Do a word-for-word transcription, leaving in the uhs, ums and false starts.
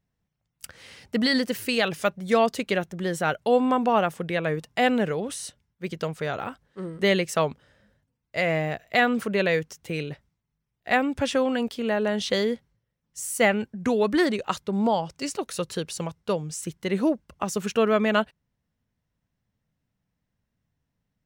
Det blir lite fel för att jag tycker att det blir så här, om man bara får dela ut en ros, vilket de får göra. Mm. Det är liksom eh, en får dela ut till en person, en kille eller en tjej. Sen då blir det ju automatiskt också typ som att de sitter ihop. Alltså förstår du vad jag menar?